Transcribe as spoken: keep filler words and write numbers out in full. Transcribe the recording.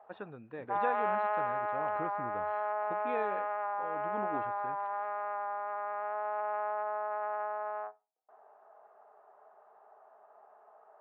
하셨는데 네. 기자회견 하셨잖아요, 그죠? 그렇습니다. 거기에 어, 누구 누구 오셨어요?